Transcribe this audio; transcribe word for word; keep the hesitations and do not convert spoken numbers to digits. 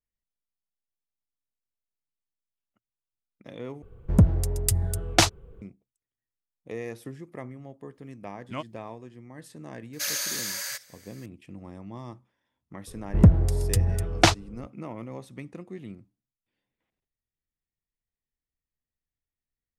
É, eu eh, surgiu para mim uma oportunidade No de dar aula de marcenaria para crianças. Obviamente, não é uma marcenaria com serras e não não, é um negócio bem tranquilinho.